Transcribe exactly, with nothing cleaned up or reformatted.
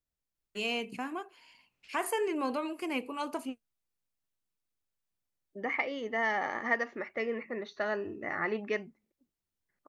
فاهمة؟ حاسة ان الموضوع ممكن هيكون ألطف. ده حقيقي، ده هدف محتاج ان احنا نشتغل عليه بجد.